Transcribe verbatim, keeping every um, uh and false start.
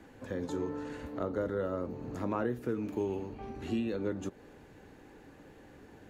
है जो अगर हमारे फिल्म को भी अगर जो